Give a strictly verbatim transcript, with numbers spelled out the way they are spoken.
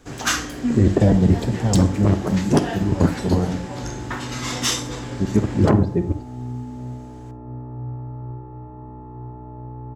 leta y'Amerika nta buryo bw'ubushobora uburyo bwihuse gusa